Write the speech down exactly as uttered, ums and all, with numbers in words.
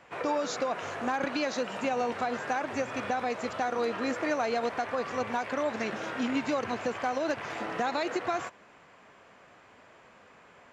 То, что норвежец сделал фальстарт, дескать, давайте второй выстрел, а я вот такой хладнокровный и не дернулся с колодок. Давайте посмотрим.